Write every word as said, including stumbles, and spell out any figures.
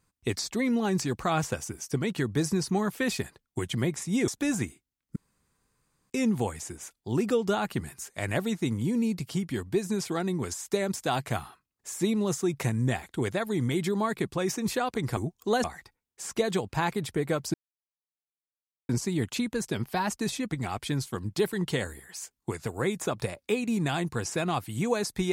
It streamlines your processes to make your business more efficient, which makes you busy. Invoices, legal documents, and everything you need to keep your business running with Stamps dot com. Seamlessly connect with every major marketplace and shopping co. Let's start. Schedule package pickups and see your cheapest and fastest shipping options from different carriers with rates up to eighty-nine percent off U S P S.